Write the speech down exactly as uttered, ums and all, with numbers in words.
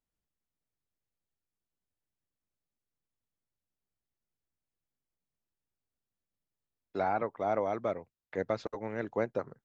Claro, claro, Álvaro. ¿Qué pasó con él? Cuéntame.